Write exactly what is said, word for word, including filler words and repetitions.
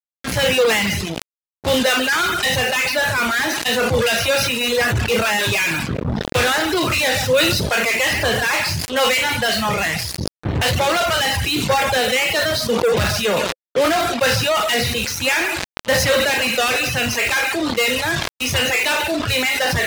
violència. Condemnar els atacs de Hamas a la població civil israeliana. Però hem d'obrir els ulls perquè aquests atacs no venen des no-res. El poble palestí porta dècades d'ocupació, una ocupació asfixiant del seu territori sense cap condemna i sense cap compliment de la